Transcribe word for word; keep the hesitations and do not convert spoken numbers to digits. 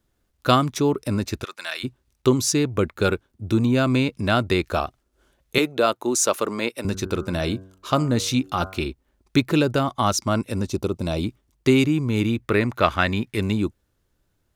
കാംചോർ എന്ന ചിത്രത്തിനായി തുമ്സേ ബഡ്കർ ദുനിയാ മേ നാ ദേഖാ, ഏക് ഡാകു സഫർ മേ എന്ന ചിത്രത്തിനായി ഹംനശി ആകേ, പിഘലതാ ആസ്മാൻ എന്ന ചിത്രത്തിനായി തേരി മേരി പ്രേം കഹാനി എന്നീ യു